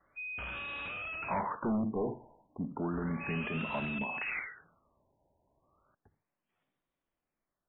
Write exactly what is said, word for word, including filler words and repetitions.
Achtung, Boss, die Bullen sind im Anmarsch.